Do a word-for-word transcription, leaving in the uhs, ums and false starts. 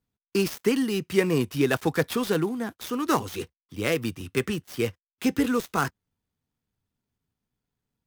E stelle e pianeti e la focacciosa luna sono dosi, lieviti, pepizie, che per lo spazio